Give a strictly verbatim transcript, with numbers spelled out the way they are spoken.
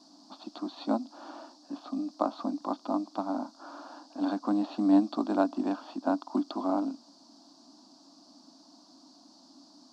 constitución es un paso importante para el reconocimiento de la diversidad cultural.